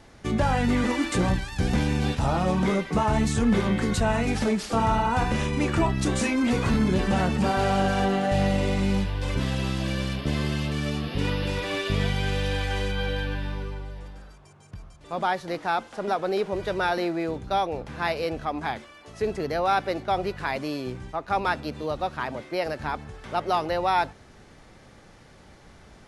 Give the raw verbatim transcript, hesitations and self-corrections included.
ได้ไม่รู้จบ Power by ศูนย์รวมเครื่องใช้ไฟฟ้ามีครบทุกสิ่งให้คุณเลือกมากมายพ่อบายสวัสดีครับสำหรับวันนี้ผมจะมารีวิวกล้อง High End Compact ซึ่งถือได้ว่าเป็นกล้องที่ขายดีเพราะเข้ามากี่ตัวก็ขายหมดเกลี้ยงนะครับรับรองได้ว่า